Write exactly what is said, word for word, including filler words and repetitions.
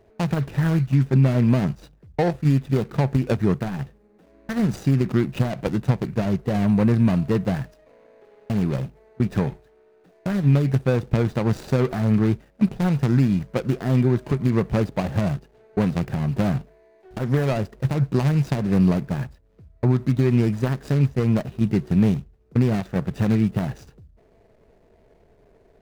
Like I carried you for nine months, all for you to be a copy of your dad. I didn't see the group chat, but the topic died down when his mum did that. Anyway, we talked. I had made the first post. I was so angry and planned to leave, but the anger was quickly replaced by hurt once I calmed down. I realized if I blindsided him like that, I would be doing the exact same thing that he did to me when he asked for a paternity test.